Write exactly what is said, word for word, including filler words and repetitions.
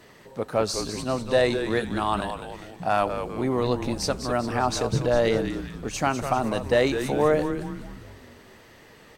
because there's no date written on it. Uh, we were looking at something around the house the other day, and we're trying to find the date for it.